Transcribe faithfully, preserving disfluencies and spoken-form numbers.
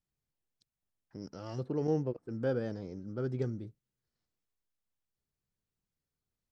انا على طول عموما ببقى في امبابة، يعني امبابة دي جنبي.